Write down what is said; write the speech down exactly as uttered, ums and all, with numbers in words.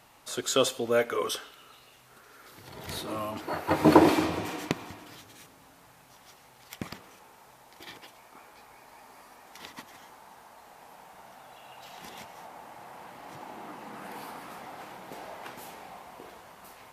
successful that goes. So